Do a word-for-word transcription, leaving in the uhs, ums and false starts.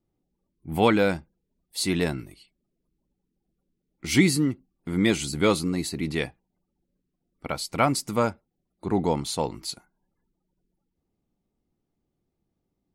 Воля Вселенной. Жизнь в межзвездной среде. Пространство кругом Солнца.